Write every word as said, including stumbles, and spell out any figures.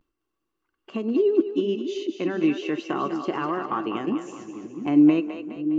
Can you each introduce yourselves to our audience and make